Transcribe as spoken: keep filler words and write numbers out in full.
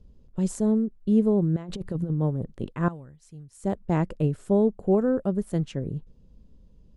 By some evil magic of the moment, the hour seemed set back a full quarter of a century.